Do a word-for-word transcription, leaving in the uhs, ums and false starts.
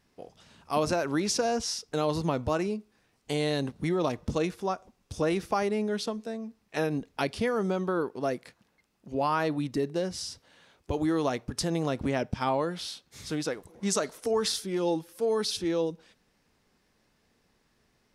I was at recess and I was with my buddy and we were like play play fighting or something. And I can't remember like why we did this, but we were like pretending like we had powers. So he's like, he's like force field, force field.